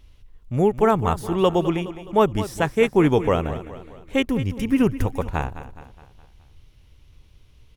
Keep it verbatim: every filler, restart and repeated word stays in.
মোৰ পৰা মাচুল ল'ব বুলি মই বিশ্বাসেই কৰিব পৰা নাই। সেইটো নীতিবিৰুদ্ধ কথা।